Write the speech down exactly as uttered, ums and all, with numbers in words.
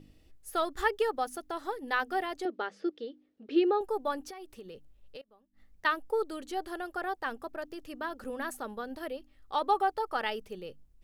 ସୌଭାଗ୍ୟବଶତଃ ନାଗରାଜ ବାସୁକୀ ଭୀମଙ୍କୁ ବଞ୍ଚାଇଥିଲେ ଏବଂ ତାଙ୍କୁ ଦୁର୍ଯ୍ୟୋଧନଙ୍କର ତାଙ୍କ ପ୍ରତି ଥିବା ଘୃଣା ସମ୍ବନ୍ଧରେ ଅବଗତ କରାଇଥିଲେ ।